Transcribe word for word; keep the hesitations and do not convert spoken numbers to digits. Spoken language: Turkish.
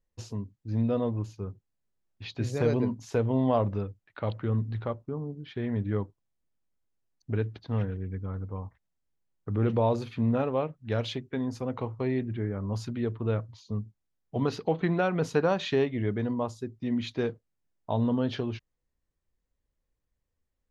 Zindan Adası. İşte Seven, İzlemedim. Seven vardı. DiCaprio, DiCaprio muydu? Şey miydi? Yok. Brad Pitt'in oynadığıydı galiba. Böyle bazı filmler var. Gerçekten insana kafayı yediriyor yani. Nasıl bir yapıda yapmışsın? O mes o filmler mesela şeye giriyor. Benim bahsettiğim işte anlamaya çalışıyorum.